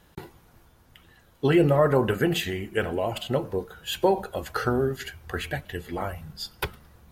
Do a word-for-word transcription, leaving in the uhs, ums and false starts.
Leonardo da Vinci, in a lost notebook, spoke of curved perspective lines.